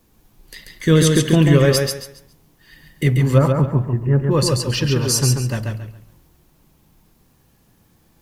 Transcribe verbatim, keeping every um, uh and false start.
Que risque-t-on du reste? Et Bouvard consentait bientôt à s'approcher de la sainte table.